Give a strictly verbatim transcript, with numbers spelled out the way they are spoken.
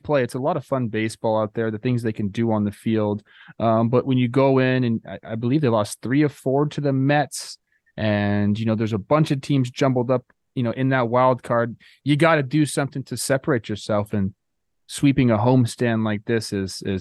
play. It's a lot of fun baseball out there, the things they can do on the field. Um, but when you go in, and I, I believe they lost three of four to the Mets, and, you know, there's a bunch of teams jumbled up, you know, in that wild card. You got to do something to separate yourself, and sweeping a homestand like this is, is